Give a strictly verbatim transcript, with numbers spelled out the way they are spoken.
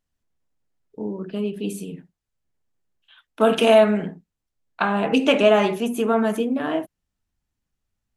Uh, qué difícil. Porque, mm, a ver, viste que era difícil, vamos a decir, no, es